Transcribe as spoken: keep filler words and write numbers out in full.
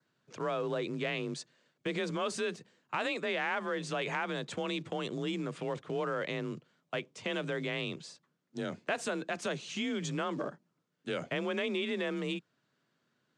throw late in games because most of it, I think they average like having a twenty point lead in the fourth quarter in like ten of their games. Yeah. That's a, that's a huge number. Yeah. And when they needed him, he